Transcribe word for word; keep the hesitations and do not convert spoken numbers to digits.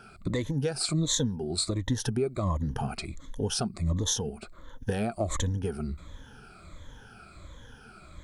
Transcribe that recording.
but they can guess from the symbols that it is to be a garden party, or something of the sort. They're often given.